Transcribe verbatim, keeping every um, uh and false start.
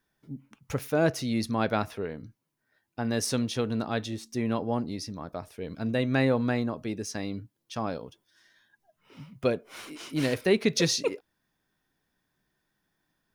prefer to use my bathroom, and there's some children that I just do not want using my bathroom, and they may or may not be the same child. But, you know, if they could just...